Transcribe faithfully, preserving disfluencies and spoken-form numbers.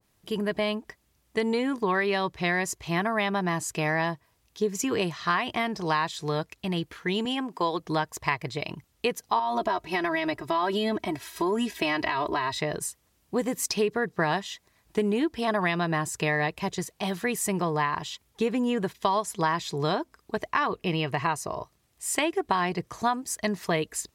Making the bank? The new L'Oreal Paris Panorama Mascara gives you a high-end lash look in a premium gold luxe packaging. It's all about panoramic volume and fully fanned-out lashes. With its tapered brush, the new Panorama Mascara catches every single lash, giving you the false lash look without any of the hassle. Say goodbye to clumps and flakes